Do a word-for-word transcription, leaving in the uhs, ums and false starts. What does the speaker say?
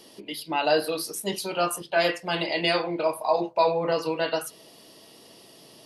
Nicht mal. Also es ist nicht so, dass ich da jetzt meine Ernährung drauf aufbaue oder so oder dass